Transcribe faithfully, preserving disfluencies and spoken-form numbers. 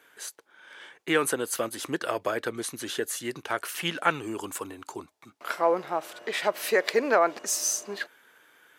ist. Er und seine zwanzig Mitarbeiter müssen sich jetzt jeden Tag viel anhören von den Kunden. Grauenhaft. Ich habe vier Kinder und es ist nicht...